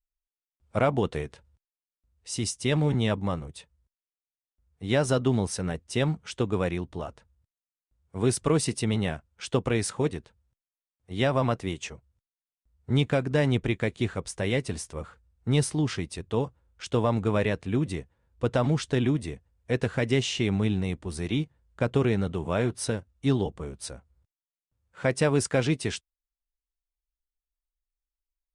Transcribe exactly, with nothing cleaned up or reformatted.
Работает. Систему не обмануть. Я задумался над тем, что говорил Плат. Вы спросите меня, что происходит? Я вам отвечу. Никогда ни при каких обстоятельствах не слушайте то, что вам говорят люди, потому что люди — это ходящие мыльные пузыри, которые надуваются и лопаются. Хотя вы скажите, что